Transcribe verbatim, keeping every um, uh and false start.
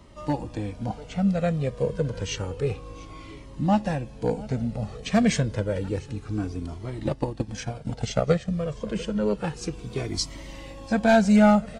بعد محکم دارن یا بعد متشابه. ما در بعد محکمشون تبعیت میکنیم از اینا و الا بعد متشابهشون برای خودشونه و بحث دیگری است. و بعضیا